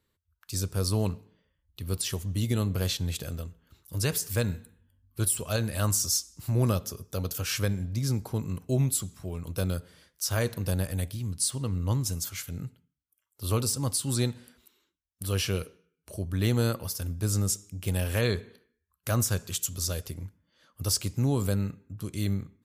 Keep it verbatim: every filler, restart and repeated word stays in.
Diese Person, die wird sich auf Biegen und Brechen nicht ändern. Und selbst wenn, willst du allen Ernstes Monate damit verschwenden, diesen Kunden umzupolen und deine Zeit und deine Energie mit so einem Nonsens verschwinden? Du solltest immer zusehen, solche Probleme aus deinem Business generell ganzheitlich zu beseitigen. Und das geht nur, wenn du eben